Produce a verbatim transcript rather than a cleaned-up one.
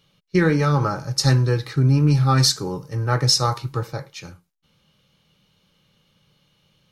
Hirayama attended Kunimi High School in Nagasaki Prefecture.